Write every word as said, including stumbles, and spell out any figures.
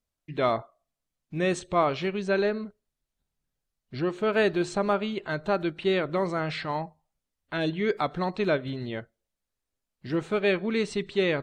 Judas, n'est-ce pas Jérusalem? Je ferai de Samarie un tas de pierres dans un champ, un lieu à planter la vigne. Je ferai rouler ces pierres